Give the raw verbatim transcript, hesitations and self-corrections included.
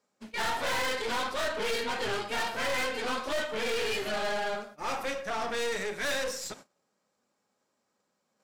Café d'une entreprise, Matelot, café d'une entreprise. Affectable et